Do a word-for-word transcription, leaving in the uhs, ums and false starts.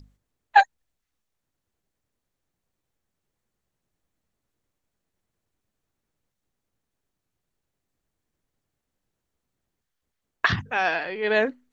Ah, gracias.